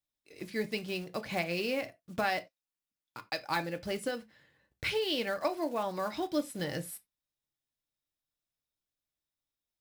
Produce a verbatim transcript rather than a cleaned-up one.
if you're thinking, okay, but I, I'm in a place of pain or overwhelm or hopelessness,